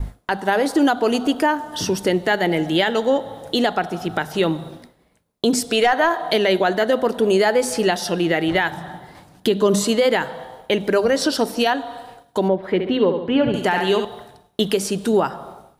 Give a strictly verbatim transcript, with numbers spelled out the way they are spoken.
a través de una política sustentada en el diálogo y la participación, inspirada en la igualdad de oportunidades y la solidaridad, que considera el progreso social como objetivo prioritario y que sitúa